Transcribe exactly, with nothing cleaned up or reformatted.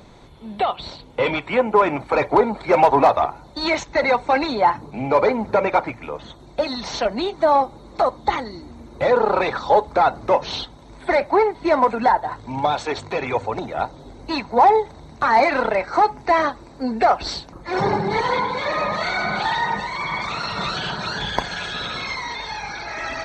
Dos. Emitiendo en frecuencia modulada. Y estereofonía. noventa megaciclos. El sonido total. R J dos. Frecuencia modulada. Más estereofonía. Igual a R J dos.